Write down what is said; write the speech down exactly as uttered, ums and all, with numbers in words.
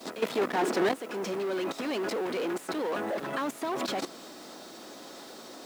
If your customers are continually queuing to order in store, our self-check